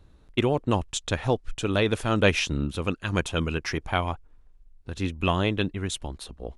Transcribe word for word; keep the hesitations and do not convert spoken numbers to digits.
It ought not to help to lay the foundations of an amateur military power that is blind and irresponsible.